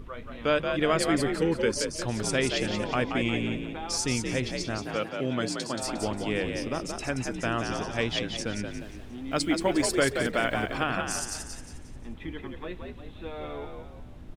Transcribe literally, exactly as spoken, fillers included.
But, you know, as we record this conversation, I've been seeing patients now for almost twenty-one years. So that's tens of thousands of patients. And as we've probably spoken about in the past, in two different places, so